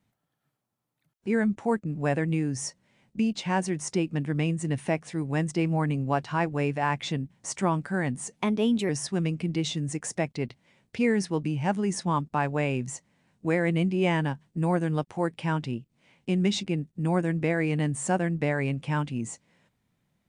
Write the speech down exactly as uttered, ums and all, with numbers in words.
Your important weather news. Beach hazard statement remains in effect through Wednesday morning. What high wave action, strong currents, and dangerous swimming conditions expected. Piers will be heavily swamped by waves. Where in Indiana, northern LaPorte County. In Michigan, northern Berrien and southern Berrien counties.